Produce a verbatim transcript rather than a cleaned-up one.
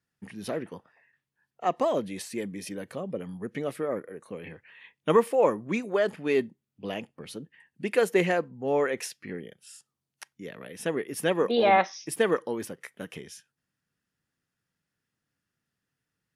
to this article. Apologies, C N B C dot com, but I'm ripping off your article right here. Number four, we went with blank person because they have more experience. Yeah, right. It's never. It's never. Yes. Always, it's never always like that case.